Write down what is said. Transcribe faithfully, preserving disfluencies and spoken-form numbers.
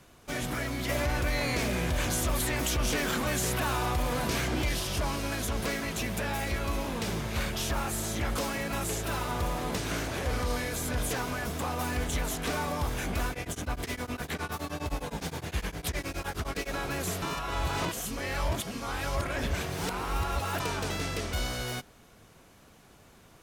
Без прем'єри зовсім чужих вистав, ніщо не зупинить ідею, час якої настав. Герої серцями палають яскраво, навіть напів на каву. Ти на коліна не став, сміють майори.